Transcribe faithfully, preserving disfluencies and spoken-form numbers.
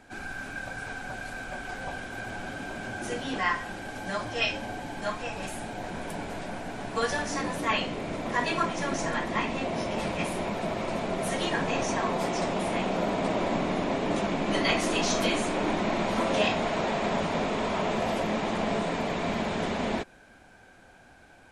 次は野毛野毛です。ご乗車の際、駆け込み乗車は大変危険です。次の電車をお待ちください。The next station is 野毛。